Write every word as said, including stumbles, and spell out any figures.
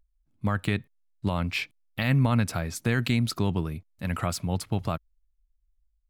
market, launch, and monetize their games globally and across multiple platforms.